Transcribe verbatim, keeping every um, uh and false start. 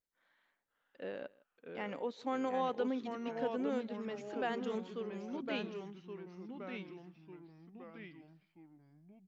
Ee, Yani o sonra o Yani o adamın gidip sonra bir o kadını adamın gidip bir öldürmesi kadını bence onun öldürmesi sorumluluğu bence değil. onun sorumluluğu değil.